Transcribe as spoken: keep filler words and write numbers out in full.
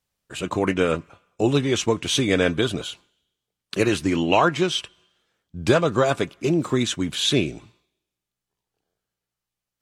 according to Olivia spoke to C N N Business. It is the largest demographic increase we've seen